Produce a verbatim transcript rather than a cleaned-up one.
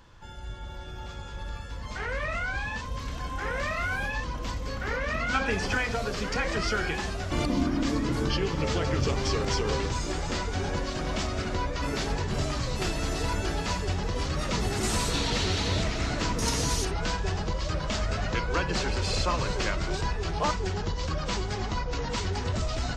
Something strange on this detector circuit. Shield deflectors up, sir, sir. It registers as solid, Captain. Huh?